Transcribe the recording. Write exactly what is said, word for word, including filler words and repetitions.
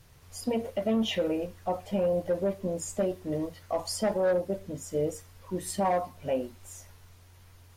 Smith eventually obtained the written statement of several witnesses who saw the plates.